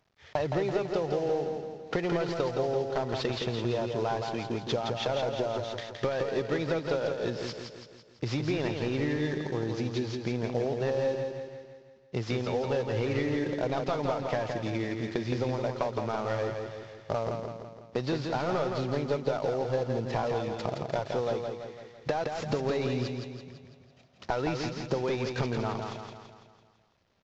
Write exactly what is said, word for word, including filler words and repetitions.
It brings up the whole, pretty much the whole conversation we had last week with Josh. Shout out Josh. But it brings up the, is, is he being a hater, or is he just being an old head? Is he an old head hater? And I'm talking about Cassidy here, because he's the one that called them out, right? Um, it just, I don't know, it just brings up that old head mentality talk. I feel like that's the way he's, at least the way he's coming off.